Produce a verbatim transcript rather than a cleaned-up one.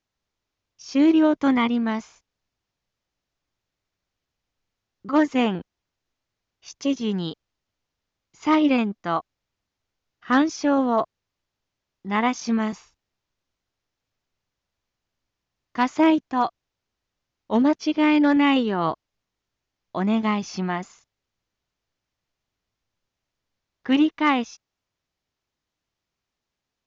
終了となります。午前しちじにサイレンと半鐘を鳴らします。火災とお間違いのないようお願いします。繰り返し